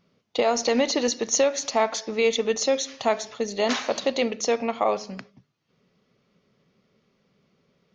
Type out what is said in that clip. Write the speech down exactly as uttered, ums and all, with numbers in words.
Der aus der Mitte des Bezirkstags gewählte Bezirkstagspräsident vertritt den Bezirk nach außen.